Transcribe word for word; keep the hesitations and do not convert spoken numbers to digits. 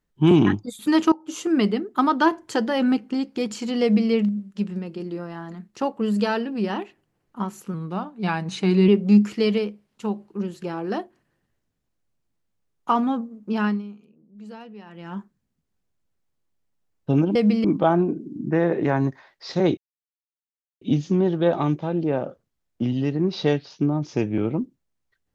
Hmm. Üstüne çok düşünmedim ama Datça'da emeklilik geçirilebilir gibime geliyor yani. Çok rüzgarlı bir yer aslında. Yani şeyleri, büyükleri çok rüzgarlı. Ama yani güzel bir yer ya. Sanırım Gidebilir. ben de yani şey İzmir ve Antalya illerini şey açısından seviyorum.